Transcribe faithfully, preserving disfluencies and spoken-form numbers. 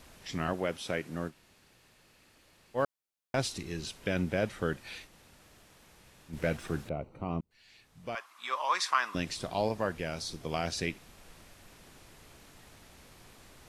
on our website in order. Our guest is Ben Bedford, bedford dot com. But you'll always find links to all of our guests of the last eight